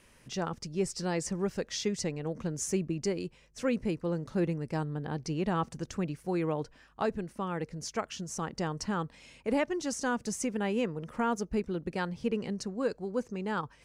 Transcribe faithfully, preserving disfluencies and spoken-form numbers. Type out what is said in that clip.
After yesterday's horrific shooting in Auckland's C B D, three people, including the gunman, are dead after the twenty-four-year-old opened fire at a construction site downtown. It happened just after seven a.m. when crowds of people had begun heading into work. Well, with me now